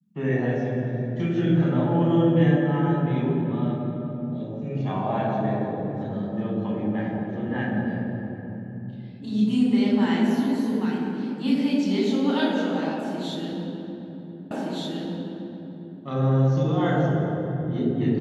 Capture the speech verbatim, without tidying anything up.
对，还行，就是可能欧洲这边它没有什么呃空调啊之类的，我们可能就要考虑买无风扇之类的。一定得买，速速买！你也可以直接收个二手呀，其实其实。呃，搜个二手也也